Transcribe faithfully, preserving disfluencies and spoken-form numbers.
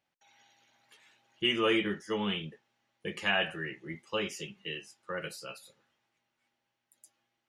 He later joined the cadre, replacing his predecessor.